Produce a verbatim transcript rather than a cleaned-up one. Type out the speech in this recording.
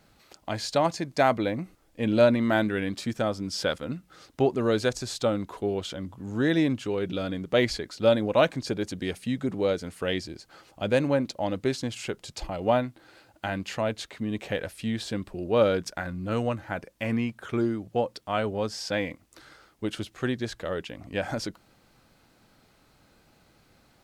I started dabbling in learning Mandarin in two thousand seven, bought the Rosetta Stone course and really enjoyed learning the basics, learning what I consider to be a few good words and phrases. I then went on a business trip to Taiwan and tried to communicate a few simple words, and no one had any clue what I was saying, which was pretty discouraging. Yeah, that's a